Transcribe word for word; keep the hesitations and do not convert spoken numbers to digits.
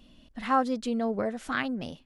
But how did you know where to find me?